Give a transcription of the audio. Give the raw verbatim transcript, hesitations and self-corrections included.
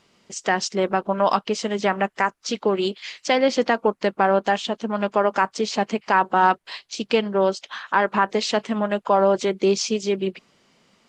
আসলে বা কোনো অকেশনে যে আমরা কাচ্চি করি, চাইলে সেটা করতে পারো। তার সাথে মনে করো কাচ্চির সাথে কাবাব, চিকেন রোস্ট, আর ভাতের সাথে মনে করো যে দেশি যে বিভিন্ন